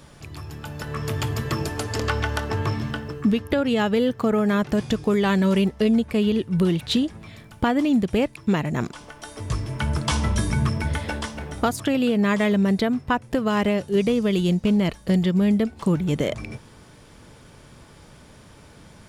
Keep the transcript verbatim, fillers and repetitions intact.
விக்டோரியாவில் corona தொற்றுக்குள்ளானோரின் எண்ணிக்கையில் வீழ்ச்சி, பதினைந்து பேர் மரணம். ஆஸ்திரேலிய நாடாளுமன்றம் பத்து வார இடைவெளியின் பின்னர் இன்று மீண்டும் கூடியது.